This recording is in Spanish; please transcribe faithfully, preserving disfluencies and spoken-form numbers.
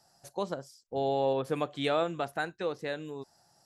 cosas, o se maquillaban bastante o hacían